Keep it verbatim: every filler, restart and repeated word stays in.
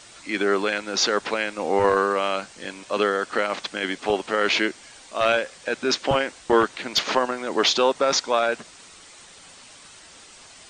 either land this airplane or uh, in other aircraft, maybe pull the parachute. Uh, at this point, we're confirming that we're still at best glide.